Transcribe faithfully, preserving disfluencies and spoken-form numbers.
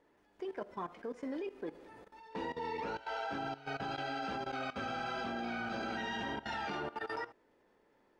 Think of particles in a liquid.